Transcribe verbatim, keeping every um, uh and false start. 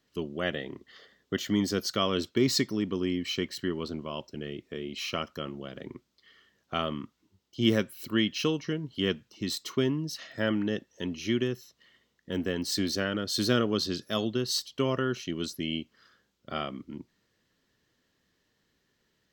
The Wedding, which means that scholars basically believe Shakespeare was involved in a, a shotgun wedding. Um, he had three children. He had his twins, Hamnet and Judith, and then Susanna. Susanna was his eldest daughter. She was the um,